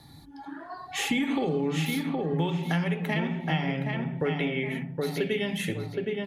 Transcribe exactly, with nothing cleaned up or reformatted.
She holds both American and British citizenship.